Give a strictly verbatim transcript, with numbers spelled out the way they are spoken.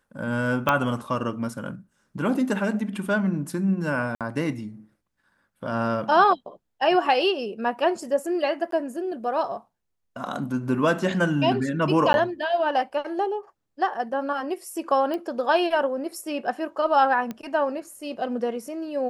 آه بعد ما نتخرج مثلا. دلوقتي انت الحاجات دي بتشوفها من سن اعدادي. ف اه ايوه حقيقي، ما كانش ده سن العيد، ده كان سن البراءة. د- دلوقتي احنا اللي كانش بقينا في برقع. الكلام ده ولا كان، لا لا. لا ده انا نفسي قوانين تتغير، ونفسي يبقى في رقابة عن كده، ونفسي يبقى المدرسين